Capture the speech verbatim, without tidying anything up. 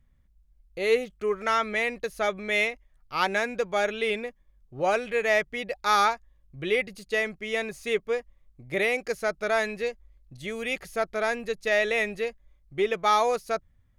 एहि टूर्नामेण्टसबमे आनन्द Berlin, world rapid आ blitz championship, ग्रेंक शतरञ्ज, ज्यूरिख शतरञ्ज चैलेञ्ज, बिलबाओ शतरञ्ज प्रतियोगिता, आ ड्यूयट शतरञ्ज प्रतियोगिता शामिल छल।